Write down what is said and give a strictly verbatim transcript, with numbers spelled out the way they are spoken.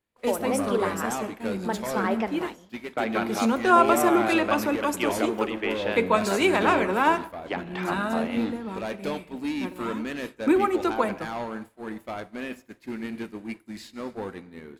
ผลเล่นกีฬามันคล้ายกันไหม Porque si no te va a pasar lo que le pasó al pastorcito, que cuando diga la verdad, nadie le va a creer. Muy bonito cuento.